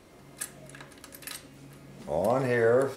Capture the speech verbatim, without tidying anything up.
On here.